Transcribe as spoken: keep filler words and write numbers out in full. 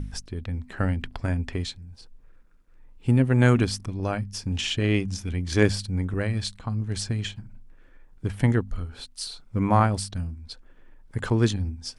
nested in currant plantations. He never noticed the lights and shades that exist in the grayest conversation, the finger posts, the milestones, the collisions,